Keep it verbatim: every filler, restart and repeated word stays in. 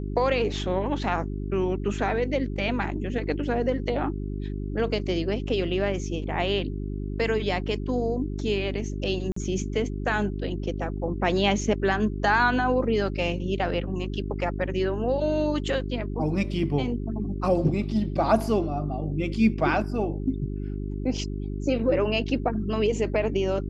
Por eso, o sea, tú, tú sabes del tema, yo sé que tú sabes del tema, lo que te digo es que yo le iba a decir a él, pero ya que tú quieres e insistes tanto en que te acompañe a ese plan tan aburrido que es ir a ver un equipo que ha perdido mucho tiempo. A un equipo, entonces, a un equipazo, mamá, un equipazo. Si fuera un equipazo no hubiese perdido